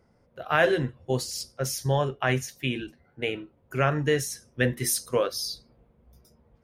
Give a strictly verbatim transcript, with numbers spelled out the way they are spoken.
The island hosts a small ice field named Grandes Ventisqueros.